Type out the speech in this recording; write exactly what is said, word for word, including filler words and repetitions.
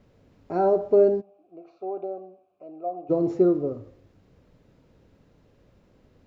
Alpen, Nixoderm and Long John Silver.